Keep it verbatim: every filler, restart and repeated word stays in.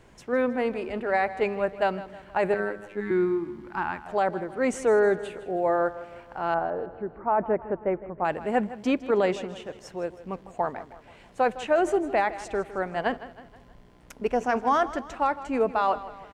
room, maybe interacting with them either through uh, collaborative research or uh, through projects that they've provided. They have deep relationships with McCormick. So I've chosen Baxter for a minute because I want to talk to you about